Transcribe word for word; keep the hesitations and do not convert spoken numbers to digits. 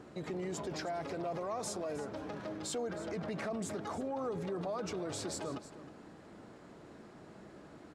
you can use to track another oscillator. So it, it becomes the core of your modular system.